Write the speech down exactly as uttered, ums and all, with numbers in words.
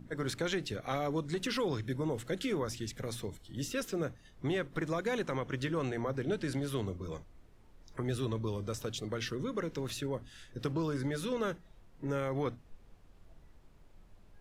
Я говорю, скажите, а вот для тяжелых бегунов какие у вас есть кроссовки? Естественно, мне предлагали там определенные модели, но это из Мизуно было. У Мизуно было достаточно большой выбор этого всего. Это было из Мизуно. Вот.